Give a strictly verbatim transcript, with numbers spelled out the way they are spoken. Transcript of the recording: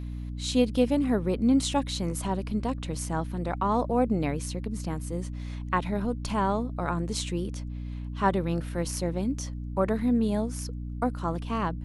She had given her written instructions how to conduct herself under all ordinary circumstances, at her hotel or on the street, how to ring for a servant, order her meals, or call a cab.